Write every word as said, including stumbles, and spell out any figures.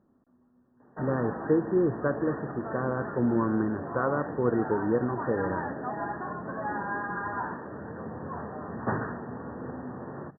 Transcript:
La especie está clasificada como amenazada por el gobierno federal.